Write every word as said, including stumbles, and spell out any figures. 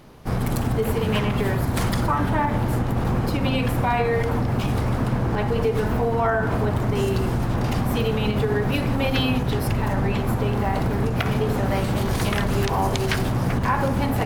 the city manager's contract to be expired, like we did before with the city manager review committee. Just kind of reinstate that review committee so they can interview all the applicants that